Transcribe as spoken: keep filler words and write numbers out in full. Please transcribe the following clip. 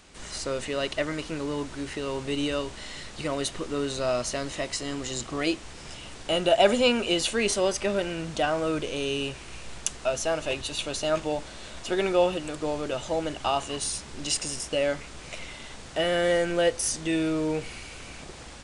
So if you're like ever making a little goofy little video, you can always put those uh, sound effects in, which is great. And uh, everything is free, so let's go ahead and download a, a sound effect just for a sample. So we're going to go ahead and go over to Home and Office, just because it's there. And let's do